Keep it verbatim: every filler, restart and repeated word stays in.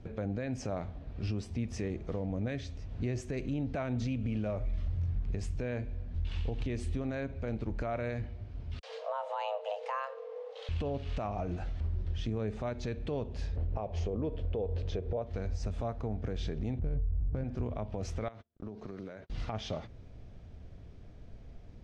Independența justiției românești este intangibilă. Este o chestiune pentru care mă voi implica total și voi face tot, absolut tot ce poate să facă un președinte pentru a păstra lucrurile așa.